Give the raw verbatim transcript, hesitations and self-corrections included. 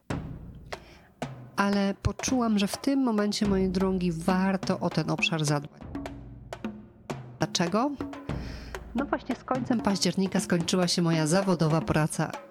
Ale poczułam, że w tym momencie, moi drogi, warto o ten obszar zadbać. Dlaczego? No właśnie z końcem października skończyła się moja zawodowa praca